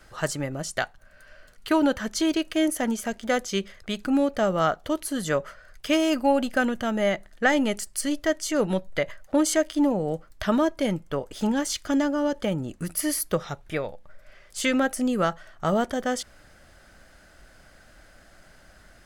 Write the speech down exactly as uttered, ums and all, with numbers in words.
始めました。今日の立ち入り検査に先立ち、ビッグモーターは突如、経営合理化のため来月ついたちをもって本社機能を多摩店と東神奈川店に移すと発表。週末には慌ただし